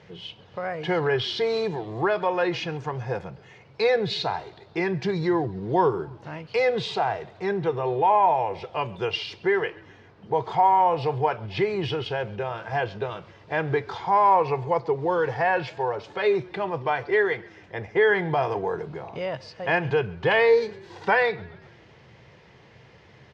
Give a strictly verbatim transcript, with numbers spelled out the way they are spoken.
Praise. To receive revelation from heaven, insight into your word, insight into the laws of the Spirit because of what Jesus have done, has done, and because of what the word has for us. Faith cometh by hearing, and hearing by the word of God. Yes. And today, thank